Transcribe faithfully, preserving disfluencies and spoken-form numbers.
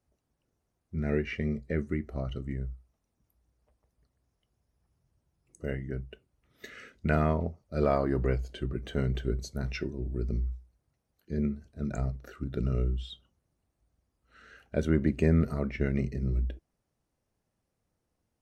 nourishing every part of you. Very good. Now allow your breath to return to its natural rhythm, in and out through the nose, as we begin our journey inward.